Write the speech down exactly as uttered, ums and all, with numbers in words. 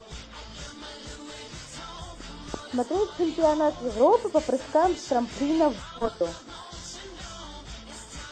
Смотреть чемпионат Европы по прыжкам с трамплина в воду.